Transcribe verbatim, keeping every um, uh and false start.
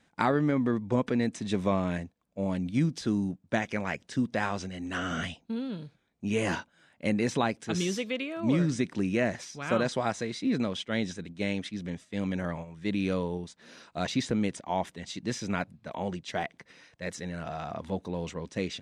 I remember bumping into Javon on YouTube back in like two thousand nine. Mm. Yeah. And it's like to a music video? Musically, or? Yes. Wow. So that's why I say she's no stranger to the game. She's been filming her own videos. Uh, she submits often. She, this is not the only track that's in uh, Vocalo's rotation.